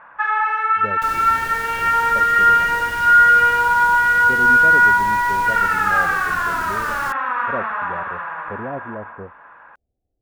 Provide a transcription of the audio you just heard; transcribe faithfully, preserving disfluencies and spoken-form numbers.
Detti, per evitare che venisse usato di nuovo contro di loro, Hrothgar e Riazlas